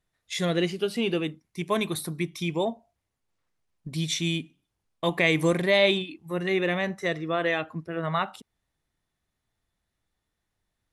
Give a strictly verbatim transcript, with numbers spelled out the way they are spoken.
Ci sono delle situazioni dove ti poni questo obiettivo, dici, ok, vorrei, vorrei veramente arrivare a comprare una macchina.